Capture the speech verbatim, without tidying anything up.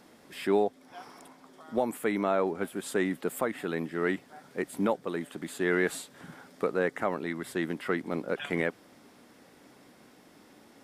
sure. One female has received a facial injury. It's not believed to be serious, but they're currently receiving treatment at King Edward.